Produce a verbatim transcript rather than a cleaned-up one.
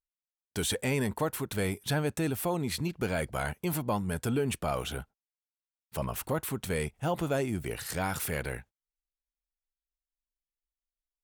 Tussen één en kwart voor twee zijn we telefonisch niet bereikbaar in verband met de lunchpauze. Vanaf kwart voor twee helpen wij u weer graag verder.